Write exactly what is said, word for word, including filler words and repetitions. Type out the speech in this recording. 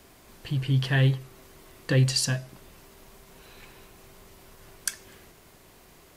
P P K dataset.